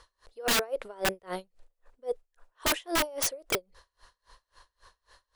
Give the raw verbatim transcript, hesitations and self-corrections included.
You are right, Valentine. But how shall I ascertain?